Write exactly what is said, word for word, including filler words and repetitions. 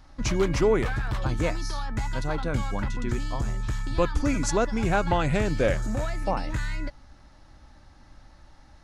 Don't you enjoy it? Ah, uh, yes, but I don't want to do it iron. But please let me have my hand there. Why?